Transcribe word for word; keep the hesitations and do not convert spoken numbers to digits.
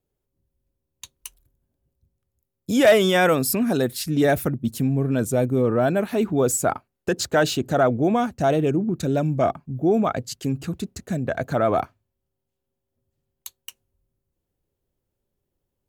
Iyayen yaron sun halarci liyafar bikin murnar zagayowar ranar haihuwarsa ta cika shekara goma tare da rubuta lamba goma a cikin kyaututtukan da aka raba.